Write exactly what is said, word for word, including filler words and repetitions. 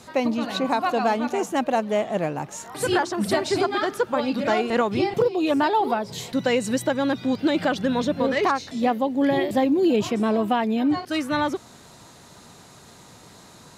Spędzić przy haftowaniu to jest naprawdę relaks. Przepraszam, chciałam się zapytać, co pani tutaj robi? Próbuję malować. Tutaj jest wystawione płótno i każdy może podejść? Tak, ja w ogóle zajmuję się malowaniem. Coś znalazł?